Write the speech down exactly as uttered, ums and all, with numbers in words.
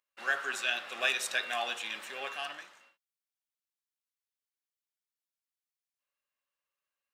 represent the latest technology in fuel economy.